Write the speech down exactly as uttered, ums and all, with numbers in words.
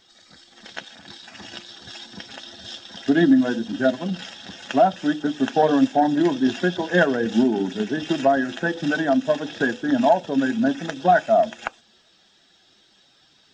Good evening, ladies and gentlemen. Last week, this reporter informed you of the official air raid rules as issued by your State Committee on Public Safety and also made mention of blackouts.